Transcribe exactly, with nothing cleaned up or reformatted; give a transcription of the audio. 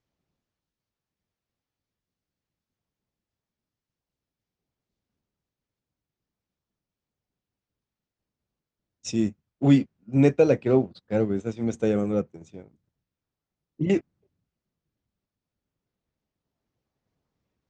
Sí. Uy, neta la quiero buscar, güey, esa sí me está llamando la atención. Y